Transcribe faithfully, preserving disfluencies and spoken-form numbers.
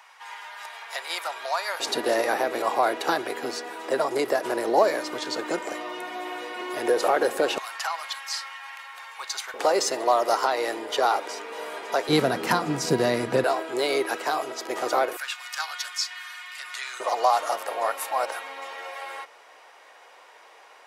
And even lawyers today are having a hard time because they don't need that many lawyers, which is a good thing. And there's artificial intelligence, which is replacing a lot of the high-end jobs. Like even accountants today, they don't need accountants because artificial intelligence can do a lot of the work for them.